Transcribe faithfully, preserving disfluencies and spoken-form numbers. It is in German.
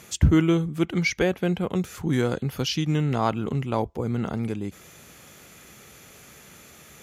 Die Nisthöhle wird im Spätwinter und Frühjahr in verschiedenen Nadel- und Laubbäumen angelegt.